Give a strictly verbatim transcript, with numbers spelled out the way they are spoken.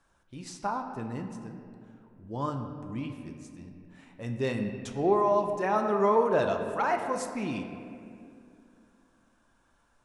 He stopped an instant, one brief instant, and then tore off down the road at a frightful speed.